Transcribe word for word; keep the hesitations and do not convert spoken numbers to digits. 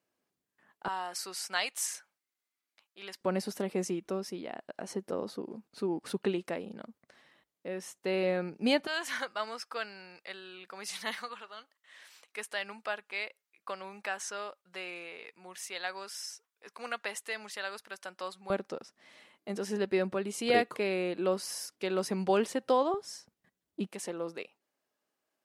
a sus knights y les pone sus trajecitos y ya hace todo su, su, su clic ahí, ¿no? Este, mientras vamos con el comisionario Gordon, que está en un parque con un caso de murciélagos, es como una peste de murciélagos, pero están todos muertos. Entonces le pide a un policía que los, que los embolse todos y que se los dé.